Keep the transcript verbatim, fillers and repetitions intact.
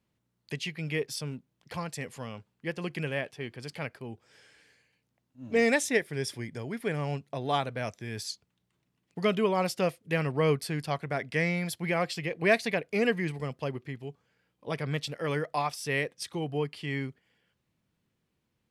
that you can get some content from. You have to look into that too, because it's kind of cool. Mm. Man, that's it for this week, though. We've went on a lot about this. We're gonna do a lot of stuff down the road too, talking about games. We actually get we actually got interviews we're gonna play with people, like I mentioned earlier. Offset, Schoolboy Q.